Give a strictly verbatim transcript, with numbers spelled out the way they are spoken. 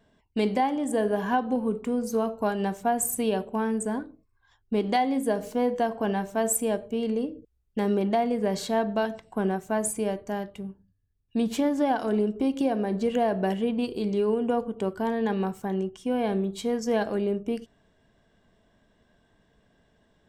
Medali za dhahabu hutuzwa kwa nafasi ya kwanza, medali za fedha kwa nafasi ya pili na medali za shaba kwa nafasi ya tatu. Michezo ya Olimpiki ya majira ya baridi iliundwa kutokana na mafanikio ya michezo ya Olimpiki